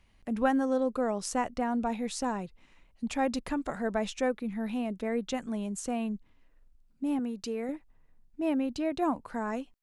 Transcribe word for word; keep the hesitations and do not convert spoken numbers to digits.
And when the little girl sat down by her side and tried to comfort her by stroking her hand very gently and saying, "Mammy dear, Mammy dear, don't cry,"